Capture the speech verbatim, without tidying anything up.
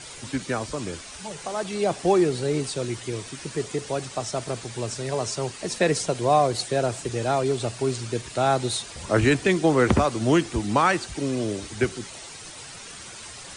o Ciro tem razão mesmo. Bom, falar de apoios aí, senhor Liqueu, o que o P T pode passar para a população em relação à esfera estadual, à esfera federal e os apoios dos deputados? A gente tem conversado muito mais com o deputado